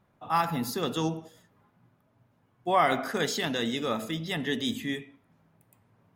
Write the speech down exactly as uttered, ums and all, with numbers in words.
阿肯色州波尔克县的一个非建制地区。